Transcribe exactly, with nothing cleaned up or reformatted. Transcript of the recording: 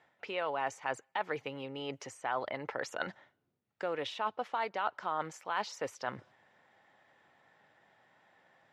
P O S has everything you need to sell in person. Go to shopify.com slash system.